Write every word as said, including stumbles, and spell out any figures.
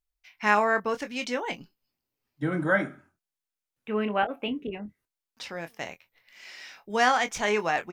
How are both of you doing? Doing great. Doing well, thank you. Terrific. Well, I tell you what,